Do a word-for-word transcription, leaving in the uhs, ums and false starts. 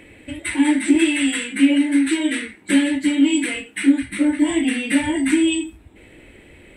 আজি বেলুন চড়ি চল চলে যাই রূপকথারি রাজি।